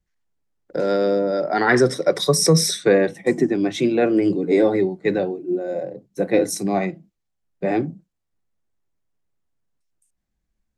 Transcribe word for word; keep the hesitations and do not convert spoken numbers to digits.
آه، انا عايز أتخ- اتخصص في في حته الماشين ليرنينج والاي اي وكده والذكاء الصناعي. فاهم.